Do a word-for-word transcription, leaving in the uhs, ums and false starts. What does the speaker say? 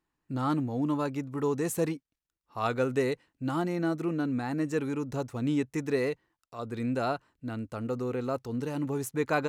ನಾನ್ ಮೌನವಾಗಿದ್ಬಿಡೋದೇ ಸರಿ, ಹಾಗಲ್ದೇ ನಾನೇನಾದ್ರೂ ನನ್ ಮ್ಯಾನೇಜರ್ ವಿರುದ್ಧ ಧ್ವನಿ ಎತ್ತಿದ್ರೆ ಅದ್ರಿಂದ ನನ್ ತಂಡದೋರೆಲ್ಲ ತೊಂದ್ರೆ ಅನುಭವಿಸ್ಬೇಕಾಗತ್ತೆ.